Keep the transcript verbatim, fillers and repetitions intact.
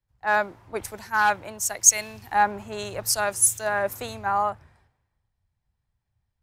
um, which would have insects in. Um, he observes the female